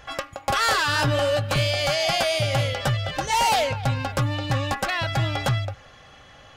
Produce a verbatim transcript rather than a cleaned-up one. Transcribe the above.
आओगे।